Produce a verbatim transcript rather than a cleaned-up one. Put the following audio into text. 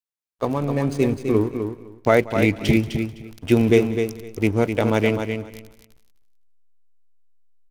Common names include white lead tree, jumbe, river tamarind,